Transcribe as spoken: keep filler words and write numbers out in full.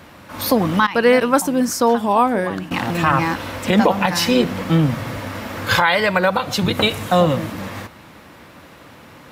ศูนย์ใหม่ But it must have been so hard ครับเห็นบอกอาชีพขายอะไรมาแล้วบ้างชีวิตนี้เออ